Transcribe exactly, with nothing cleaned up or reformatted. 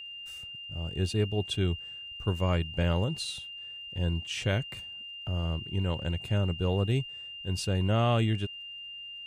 uh, is able to provide balance and check, um, you know, and accountability, and say, no, you're just